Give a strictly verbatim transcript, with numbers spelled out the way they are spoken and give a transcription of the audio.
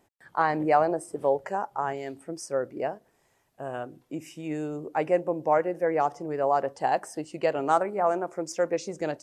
I'm Jelena Sivolka. I am from Serbia. Um, if you, I get bombarded very often with a lot of texts. So if you get another Jelena from Serbia, she's going to